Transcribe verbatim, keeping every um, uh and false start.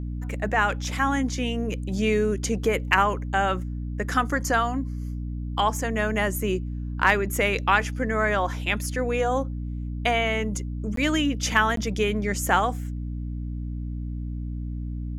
about challenging you to get out of the comfort zone, also known as the, I would say, entrepreneurial hamster wheel, and really challenge again yourself